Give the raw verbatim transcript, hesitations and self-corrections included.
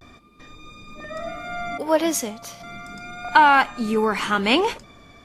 What is it? Uh, you were humming?